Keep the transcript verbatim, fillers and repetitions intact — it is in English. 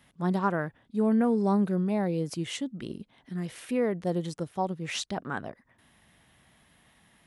My daughter, you are no longer merry as you should be, and I feared that it is the fault of your stepmother."